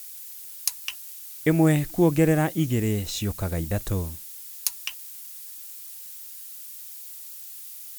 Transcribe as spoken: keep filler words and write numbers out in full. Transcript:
Imwe kuongerera igĩrĩ ciũkaga ithatũ.